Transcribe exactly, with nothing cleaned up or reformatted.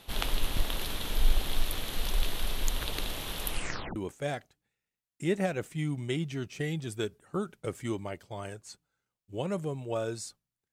To effect, it had a few major changes that hurt a few of my clients. One of them was